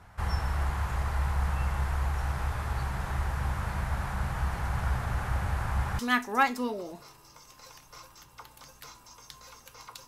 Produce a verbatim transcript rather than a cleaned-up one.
Smack right into a wall.